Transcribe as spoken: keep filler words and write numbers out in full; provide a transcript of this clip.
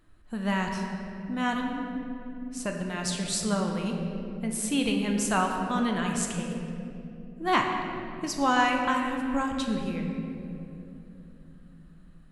"That, madam," said the master slowly, and seating himself on an ice cake, "that is why I have brought you here.